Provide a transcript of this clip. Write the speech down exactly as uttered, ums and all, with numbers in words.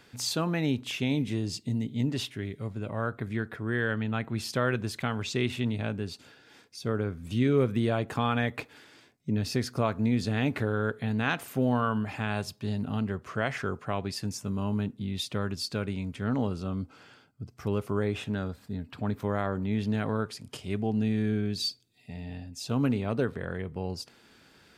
So many changes in the industry over the arc of your career. I mean, like we started this conversation, you had this sort of view of the iconic, you know, six o'clock news anchor, and that form has been under pressure probably since the moment you started studying journalism, with the proliferation of, you know, twenty-four hour news networks and cable news and so many other variables.